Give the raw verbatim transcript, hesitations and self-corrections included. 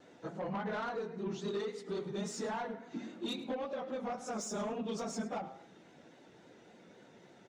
reforma agrária, dos direitos previdenciários e contra a privatização dos assentamentos.